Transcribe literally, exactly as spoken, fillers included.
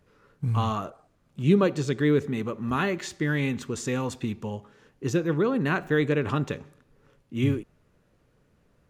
Mm-hmm. Uh, you might disagree with me, but my experience with salespeople is that they're really not very good at hunting. You,